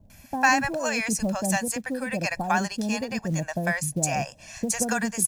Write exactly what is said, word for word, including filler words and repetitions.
Five employers who post on ZipRecruiter get a quality candidate within the first day. Just go to the